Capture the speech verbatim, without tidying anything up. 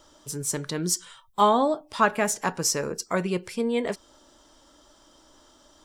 and symptoms. All podcast episodes are the opinion of